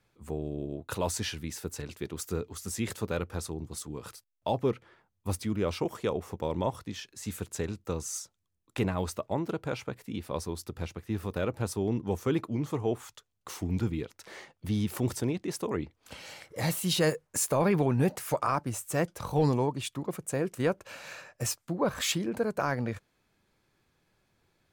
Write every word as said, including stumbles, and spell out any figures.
wo klassischerweise erzählt wird, aus der, aus der Sicht von der Person, die sucht. Aber was Julia Schoch ja offenbar macht, ist, sie erzählt das genau aus der anderen Perspektive, also aus der Perspektive von der Person, die völlig unverhofft gefunden wird. Wie funktioniert die Story? Es ist eine Story, die nicht von A bis Z chronologisch durcherzählt wird. Ein Buch schildert eigentlich